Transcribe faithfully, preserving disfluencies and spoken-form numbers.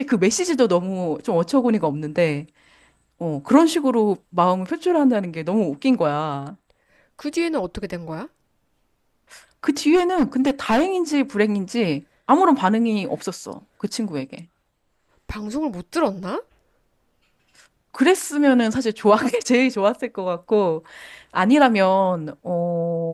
그 메시지도 너무 좀 어처구니가 없는데, 어, 그런 식으로 마음을 표출한다는 게 너무 웃긴 거야. 그 뒤에는 어떻게 된 거야? 그 뒤에는 근데 다행인지 불행인지 아무런 반응이 없었어. 그 친구에게. 방송을 못 들었나? 그랬으면은 사실 좋아, 제일 좋았을 것 같고, 아니라면, 어,